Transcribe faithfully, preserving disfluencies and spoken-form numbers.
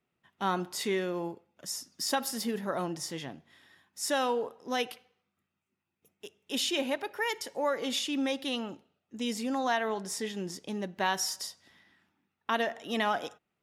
um, to s- substitute her own decision. So, like, is she a hypocrite, or is she making these unilateral decisions in the best, out of, you know,